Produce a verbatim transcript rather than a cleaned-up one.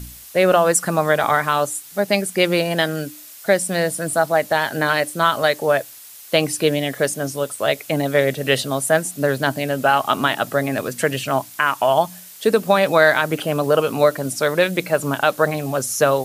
they would always come over to our house for Thanksgiving and Christmas and stuff like that. Now, it's not like what Thanksgiving and Christmas looks like in a very traditional sense. There's nothing about my upbringing that was traditional at all, to the point where I became a little bit more conservative because my upbringing was so